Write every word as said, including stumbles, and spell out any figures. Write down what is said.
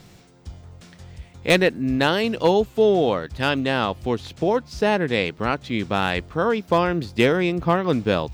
And at nine oh four, time now for Sports Saturday, brought to you by Prairie Farms Dairy in Carlinville.